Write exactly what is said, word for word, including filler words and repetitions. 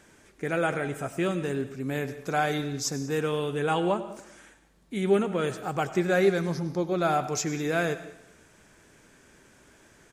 que era la realización del primer trail sendero del agua. Y bueno, pues a partir de ahí vemos un poco la posibilidad de